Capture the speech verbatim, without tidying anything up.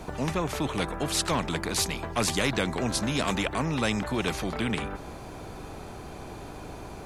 onwelvoeglik of skadelik is nie. As jy dink ons nie aan die aanlyn kode voldoen nie,